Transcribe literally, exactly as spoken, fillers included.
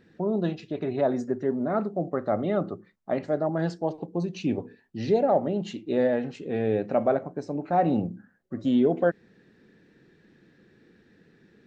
quando a gente quer que ele realize determinado comportamento, a gente vai dar uma resposta positiva. Geralmente, é, a gente é, trabalha com a questão do carinho, porque eu